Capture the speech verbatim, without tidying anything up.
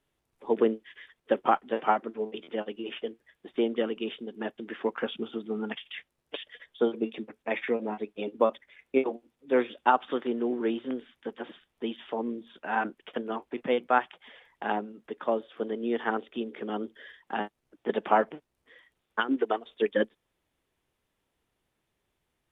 hoping the department will meet a delegation, the same delegation that met them before Christmas is in the next two weeks, so that we can put pressure on that again. But you know, there's absolutely no reasons that this, these funds um, cannot be paid back, um, because when the new enhanced scheme came in, uh, the department and the minister did